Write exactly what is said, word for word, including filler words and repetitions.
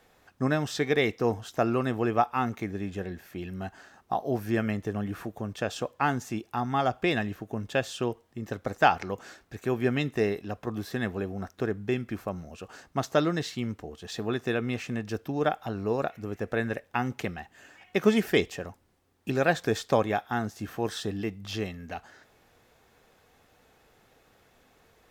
Non è un segreto, Stallone voleva anche dirigere il film, ma ovviamente non gli fu concesso, anzi a malapena gli fu concesso di interpretarlo, perché ovviamente la produzione voleva un attore ben più famoso, ma Stallone si impose: se volete la mia sceneggiatura, allora dovete prendere anche me. E così fecero. Il resto è storia, anzi forse leggenda.